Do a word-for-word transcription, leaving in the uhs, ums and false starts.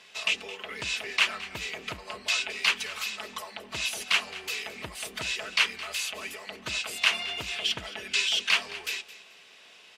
Боры дверями проломали тех, на ком скалы, но стояли на своем, как скалы, шкалили шкалы.